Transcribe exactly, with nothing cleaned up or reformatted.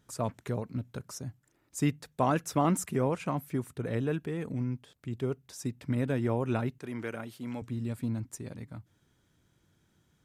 Landtagsabgeordneter gewesen. Seit bald zwanzig Jahren arbeite ich auf der L L B und bin dort seit mehreren Jahren Leiter im Bereich Immobilienfinanzierungen.